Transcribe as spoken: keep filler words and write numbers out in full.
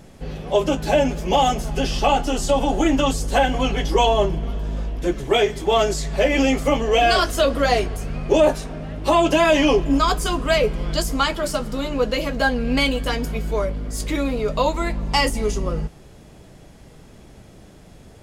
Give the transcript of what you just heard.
Of the tenth month, the shutters of Windows ten will be drawn. The great ones hailing from red. Not so great. What? How dare you? Not so great. Just Microsoft doing what they have done many times before. Screwing you over as usual.